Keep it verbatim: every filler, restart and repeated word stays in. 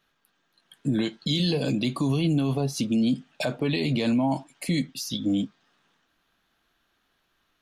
Le il découvrit Nova Cygni, appelée également Q Cygni.